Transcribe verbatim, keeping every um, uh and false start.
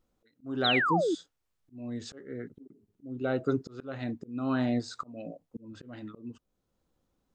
muy laicos, muy, se- eh, muy laicos, entonces la gente no es como, como uno se imagina los musulmanes.